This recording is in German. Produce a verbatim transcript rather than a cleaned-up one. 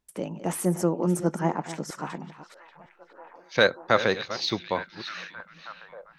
Das sind so unsere drei Abschlussfragen. Perfekt, super.